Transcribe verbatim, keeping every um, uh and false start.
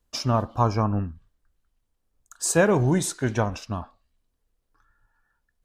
Շնար բաժանում։ Սերը հույս կջանչնա։